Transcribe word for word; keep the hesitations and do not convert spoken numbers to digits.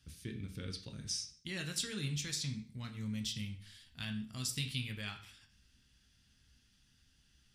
fit in the first place. Yeah, that's a really interesting one you were mentioning. And I was thinking about